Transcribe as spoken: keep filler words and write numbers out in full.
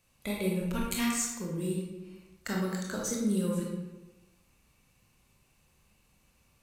đã đến với podcast của Ri. Cảm ơn các cậu rất nhiều vì